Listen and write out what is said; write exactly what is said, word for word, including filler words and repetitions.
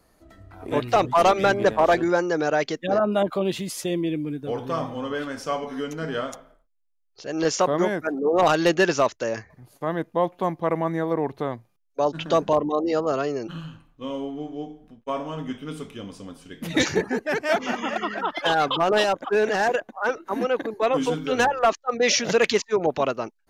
Ortam param bende, para güvende, merak etme. Yalandan konuş, hiç sevmiyorum bunu da. Ortam onu benim hesabımı gönder ya. Senin hesap Samet. Yok bende, onu hallederiz haftaya. Samet bal tutan parmağını yalar ortağım. Bal tutan parmağını yalar aynen. No, bu, bu, bu, bu parmağını götüne sokuyor ama Samet sürekli. Ya, bana yaptığın her amına koyayım, bana soktuğun her laftan beş yüz lira kesiyorum o paradan.